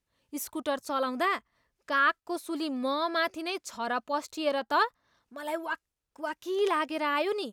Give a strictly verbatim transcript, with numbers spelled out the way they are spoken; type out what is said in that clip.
Scooter चलाउँदा कागको सुली ममाथि नै छरपस्टिएर त मलाई वाकवाकी लागेर आयो नि।